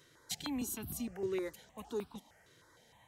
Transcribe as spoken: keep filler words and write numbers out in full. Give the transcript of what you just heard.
Місяці були, отой